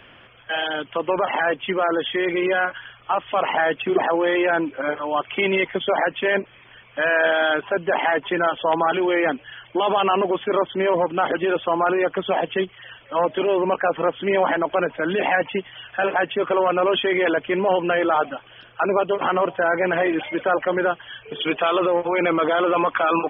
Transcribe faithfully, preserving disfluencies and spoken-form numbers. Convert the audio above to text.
toddoba xaaji baa la sheegayaa afar xaaji waxa weeyaan waa Kenya ka soo xajeen saddex xaajina Soomaali weeyaan labaan anagu si rasmi ah hubnaa xujada Soomaaliya ka soo xajay oo tiradu markaas rasmiyan waxay noqonaysaa lix xaaji hal xaaji kale waa naloo sheegay laakiin ma hubna ilaa hadda anigu hadda waxaan hortaaganahay isbitaal kamida isbitaalada weyn ee magaalada Maka